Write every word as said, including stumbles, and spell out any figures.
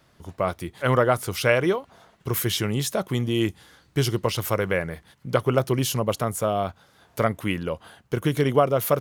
occupati. È un ragazzo serio, professionista, quindi penso che possa fare bene. Da quel lato lì sono abbastanza tranquillo. Per quel che riguarda il far